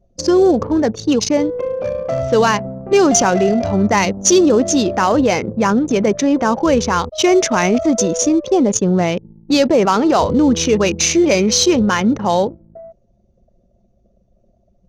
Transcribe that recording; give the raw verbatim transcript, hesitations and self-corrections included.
孙悟空的替身。此外，六小龄童在《西游记》导演杨洁的追悼会上宣传自己新片的行为，也被网友怒斥为吃人血馒头。